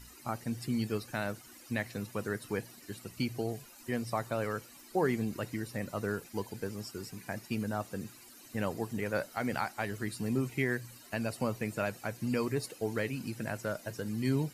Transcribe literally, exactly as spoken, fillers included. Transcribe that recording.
uh, continue those kind of connections, whether it's with just the people here in the Sauk Valley or, or even, like you were saying, other local businesses and kind of teaming up and, you know, working together. I mean, I, I just recently moved here, and that's one of the things that I've, I've noticed already, even as a as a new